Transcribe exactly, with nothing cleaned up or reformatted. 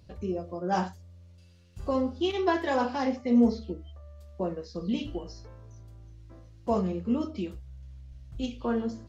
divertido acordarse. ¿Con quién va a trabajar este músculo? Con los oblicuos, con el glúteo y con los